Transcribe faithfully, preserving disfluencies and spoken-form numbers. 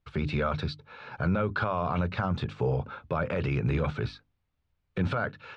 graffiti artist, and no car unaccounted for by Eddie in the office. In fact,